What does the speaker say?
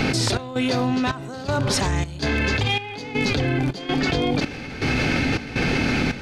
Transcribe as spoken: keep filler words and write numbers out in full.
Sew your mouth up tight.